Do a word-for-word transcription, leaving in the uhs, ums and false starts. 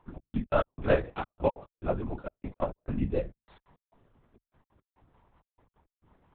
la democratica l'idea.